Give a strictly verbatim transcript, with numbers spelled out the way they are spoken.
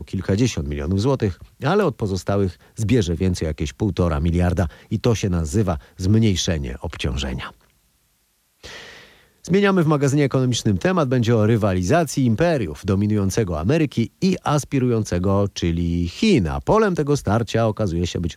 kilkadziesiąt milionów złotych, ale od pozostałych zbierze więcej, jakieś półtora miliarda i to się nazywa zmniejszenie obciążenia. Zmieniamy w magazynie ekonomicznym temat. Będzie o rywalizacji imperiów dominującego Ameryki i aspirującego, czyli Chin. A polem tego starcia okazuje się być